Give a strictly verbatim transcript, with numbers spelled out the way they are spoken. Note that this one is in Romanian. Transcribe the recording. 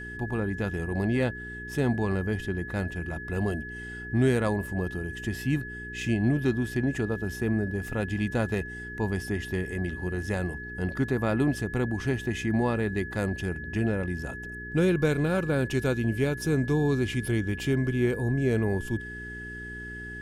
popularitate în România, se îmbolnăvește de cancer la plămâni. Nu era un fumător excesiv și nu dăduse niciodată semne de fragilitate, povestește Emil Hurăzeanu. În câteva luni se prăbușește și moare de cancer generalizat. Noel Bernard a încetat din viață în douăzeci și trei decembrie o mie nouă sute